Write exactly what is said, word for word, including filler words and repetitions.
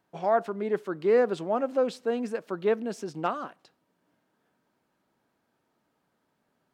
hard for me to forgive is one of those things that forgiveness is not.